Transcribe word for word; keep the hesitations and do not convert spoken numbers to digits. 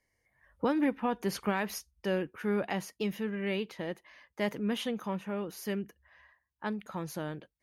One report describes the crew as infuriated that Mission Control seemed unconcerned.